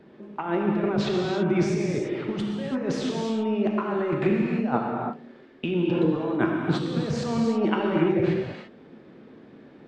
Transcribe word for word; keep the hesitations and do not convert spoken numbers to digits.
A Internacional dice, ustedes son mi alegría y mi corona. Ustedes son mi alegría.